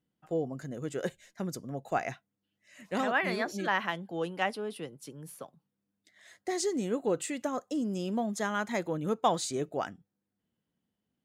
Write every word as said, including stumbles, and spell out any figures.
坡，我们可能也会觉得，哎、欸，他们怎么那么快啊？然后台湾人要是来韩国，应该就会觉得很惊悚。但是你如果去到印尼、孟加拉、泰国，你会爆血管。